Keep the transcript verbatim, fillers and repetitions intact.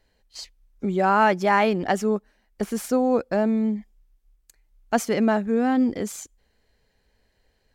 Ja, jein. Also es ist so, ähm, was wir immer hören, ist,